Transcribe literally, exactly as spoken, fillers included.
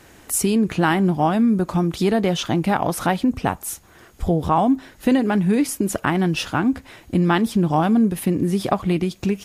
zehn kleinen Räumen bekommt jeder der Schränke ausreichend Platz. Pro Raum findet man höchstens einen Schrank, in manchen Räumen befinden sich auch lediglich